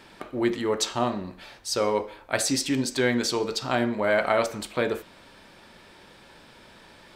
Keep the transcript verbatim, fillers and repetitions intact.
with your tongue. So I see students doing this all the time, where I ask them to play the